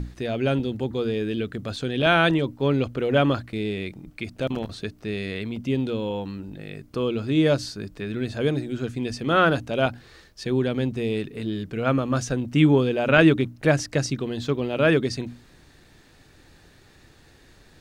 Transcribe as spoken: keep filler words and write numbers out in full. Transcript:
Este, hablando un poco de, de lo que pasó en el año, con los programas que, que estamos este, emitiendo eh, todos los días, este, de lunes a viernes, incluso el fin de semana. Estará seguramente el, el programa más antiguo de la radio, que casi comenzó con la radio, que es en